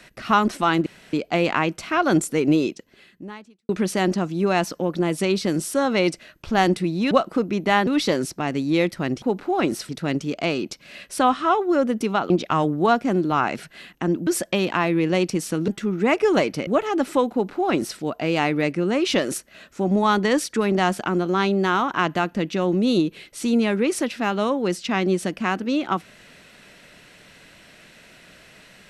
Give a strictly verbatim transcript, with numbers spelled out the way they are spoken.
can't find the A I talents they need. ninety-two percent of U S organizations surveyed plan to use what could be done solutions by the year twenty points for twenty-eight. So how will the development change our work and life? And with A I-related solutions to regulate it? What are the focal points for A I regulations? For more on this, join us on the line now are Doctor Zhou Mi, Senior Research Fellow with Chinese Academy of